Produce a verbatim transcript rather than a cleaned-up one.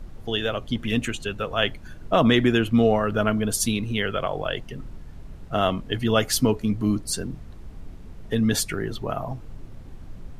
hopefully that'll keep you interested. That like, oh, maybe there's more that I'm going to see in here that I'll like. And um, if you like smoking boots and and mystery as well.